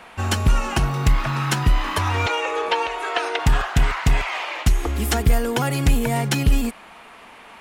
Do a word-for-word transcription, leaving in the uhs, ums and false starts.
If a girl worry me, I delete.